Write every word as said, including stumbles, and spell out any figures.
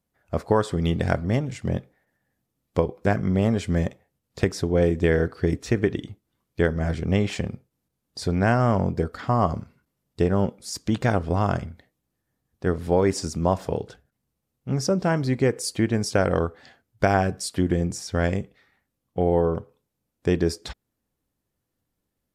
Of course, we need to have management, but that management takes away their creativity, their imagination. So now they're calm. They don't speak out of line. Their voice is muffled. And sometimes you get students that are bad students, right? Or they just